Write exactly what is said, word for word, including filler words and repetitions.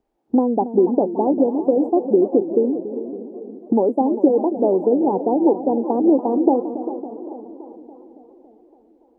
mang đặc điểm độc đáo giống với sóc đĩa trực tuyến. Mỗi ván chơi bắt đầu với nhà cái một trăm tám mươi tám đồng.